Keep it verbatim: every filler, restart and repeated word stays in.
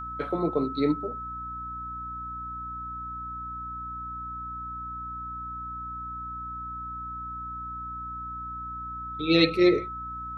como con tiempo. Y hay que